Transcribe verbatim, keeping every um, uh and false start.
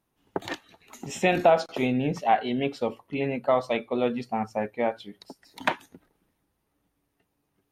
The center's trainees are a mix of clinical psychologists and psychiatrists.